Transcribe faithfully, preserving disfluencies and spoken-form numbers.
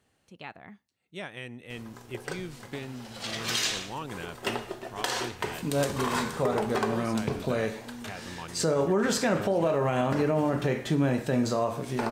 together. Yeah, and, and if you've been doing it for long enough, you've probably had... That gives you quite a bit of room to play. So we're just going to pull that around. You don't want to take too many things off if you